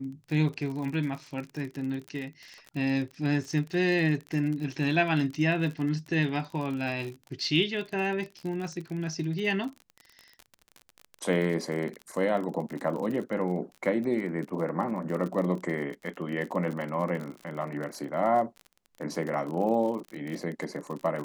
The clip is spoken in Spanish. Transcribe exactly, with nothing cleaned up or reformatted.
Creo que un hombre más fuerte y tener que eh, pues, siempre ten- el tener la valentía de ponerte bajo la- el cuchillo cada vez que uno hace como una cirugía, ¿no? Sí, sí, fue algo complicado. Oye, pero ¿qué hay de, de tus hermanos? Yo recuerdo que estudié con el menor en, en la universidad, él se graduó y dice que se fue para